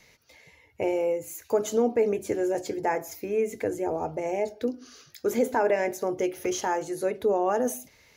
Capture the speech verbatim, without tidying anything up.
É, continuam permitidas as atividades físicas e ao aberto. Os restaurantes vão ter que fechar às dezoito horas